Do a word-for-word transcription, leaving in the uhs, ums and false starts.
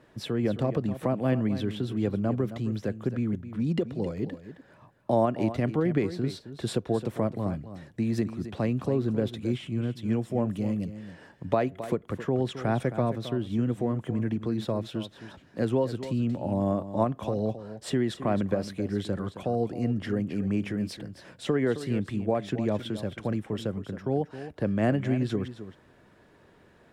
Sorry, on top of the frontline resources, we have a number of teams that could be re redeployed on a temporary basis to support the front line. These include plainclothes investigation units, uniformed gang and bike, foot patrols, traffic officers, uniformed community police officers, as well as a team on, on call serious crime investigators that are called in during a major incident. Surrey R C M P watch duty officers have twenty-four seven control to manage resources